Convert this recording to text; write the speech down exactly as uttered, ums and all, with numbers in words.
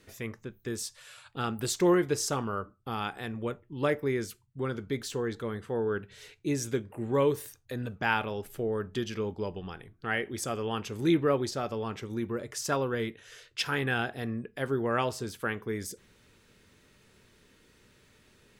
I think that this, um, the story of the summer, uh, and what likely is one of the big stories going forward, is the growth and the battle for digital global money, right? We saw the launch of Libra. We saw the launch of Libra accelerate. China and everywhere else is, frankly,